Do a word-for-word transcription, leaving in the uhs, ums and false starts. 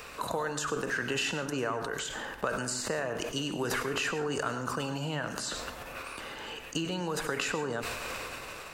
in accordance with the tradition of the elders, but instead eat with ritually unclean hands. Eating with ritually unclean